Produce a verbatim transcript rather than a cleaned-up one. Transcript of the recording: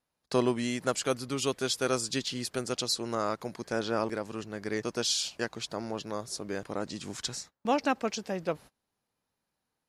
To lubi, na przykład dużo też teraz dzieci spędza czasu na komputerze albo gra w różne gry. To też jakoś tam można sobie poradzić wówczas. Można poczytać do